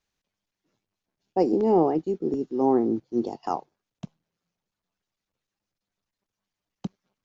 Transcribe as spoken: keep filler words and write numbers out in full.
But you know, I do believe Lauren can get help.